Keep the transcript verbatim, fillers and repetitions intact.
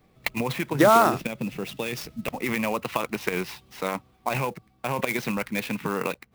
Most people who yeah. this map in the first place don't even know what the fuck this is. So I hope I hope I get some recognition for like